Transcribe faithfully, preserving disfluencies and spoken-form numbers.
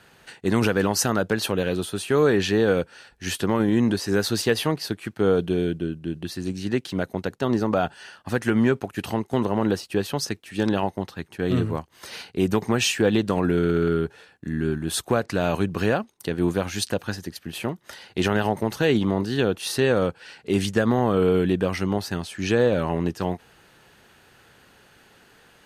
Et donc j'avais lancé un appel sur les réseaux sociaux et j'ai euh, justement une de ces associations qui s'occupe de, de, de, de ces exilés qui m'a contacté en disant bah en fait le mieux pour que tu te rendes compte vraiment de la situation, c'est que tu viennes les rencontrer, que tu ailles mmh. les voir. Et donc moi je suis allé dans le le, le squat la rue de Bréa qui avait ouvert juste après cette expulsion et j'en ai rencontré et ils m'ont dit euh, tu sais euh, évidemment euh, l'hébergement c'est un sujet. Alors on était en